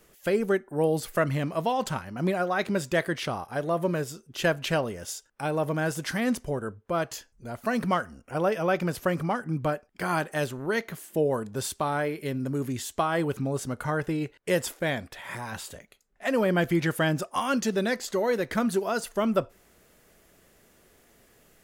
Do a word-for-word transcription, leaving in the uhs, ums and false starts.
favorite roles from him of all time. I mean, I like him as Deckard Shaw. I love him as Chev Chelios. I love him as the Transporter, but uh, Frank Martin. I like I like him as Frank Martin, but God, as Rick Ford, the spy in the movie Spy with Melissa McCarthy, it's fantastic. Anyway, my future friends, on to the next story that comes to us from the